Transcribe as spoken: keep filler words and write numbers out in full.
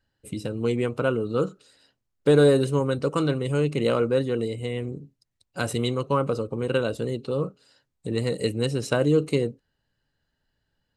benefician muy bien para los dos. Pero desde su momento cuando él me dijo que quería volver, yo le dije, así mismo como me pasó con mi relación y todo, le dije, es necesario que